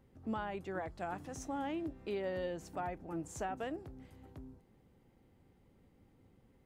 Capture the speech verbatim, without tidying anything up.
My direct office line is five one seven,